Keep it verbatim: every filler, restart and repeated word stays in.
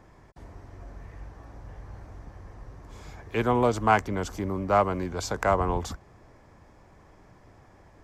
Eren les màquines que inundaven i dessecaven els